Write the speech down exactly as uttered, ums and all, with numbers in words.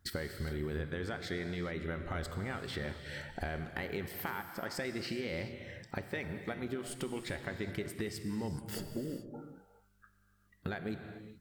He's very familiar with it. There's actually a new Age of Empires coming out this year. Um, in fact, I say this year, I think, let me just double check, I think it's this month. Ooh. Let me